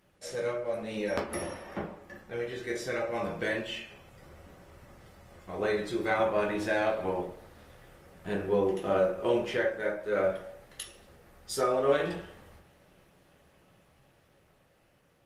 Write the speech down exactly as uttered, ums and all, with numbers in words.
Set up on the, uh, let me just get set up on the bench. I'll lay the two valve bodies out, we'll, and we'll uh, ohm check that uh, solenoid.